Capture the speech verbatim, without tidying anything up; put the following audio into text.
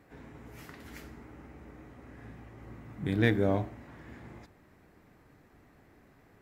Bem legal.